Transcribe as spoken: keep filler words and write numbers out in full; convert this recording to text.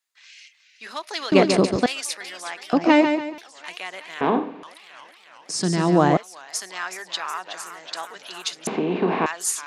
You hopefully will get, get to a place where you're like, okay, I get it now. So, so now what? So now your job as an adult with agency who has